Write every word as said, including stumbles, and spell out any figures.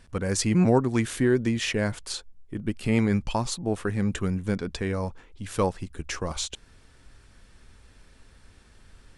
But as he mortally feared these shafts, it became impossible for him to invent a tale he felt he could trust.